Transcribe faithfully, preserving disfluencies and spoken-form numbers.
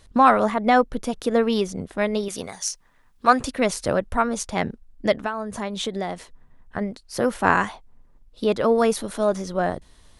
Morrel had no particular reason for uneasiness. Monte Cristo had promised him that Valentine should live, and so far he had always fulfilled his word.